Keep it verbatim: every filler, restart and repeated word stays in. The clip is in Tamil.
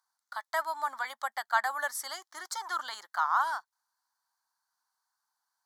கட்டபொம்மன் வழிபட்ட கடவுளர் சிலை திருச்செந்தூர்ல இருக்கா?